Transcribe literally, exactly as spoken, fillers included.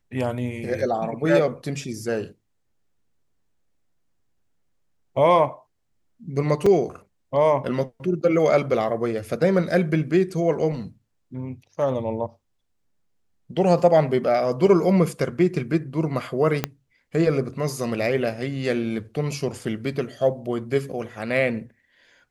يعني. هي العربية بتمشي ازاي؟ اه. بالموتور. اه. الموتور ده اللي هو قلب العربية، فدايما قلب البيت هو الأم. مم، فعلا والله. دورها طبعا بيبقى دور الأم في تربية البيت دور محوري. هي اللي بتنظم العيلة، هي اللي بتنشر في البيت الحب والدفء والحنان.